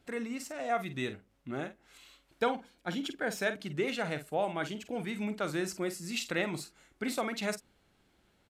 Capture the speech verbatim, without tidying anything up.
treliça é a videira, né? Então, a gente percebe que desde a reforma, a gente convive muitas vezes com esses extremos, principalmente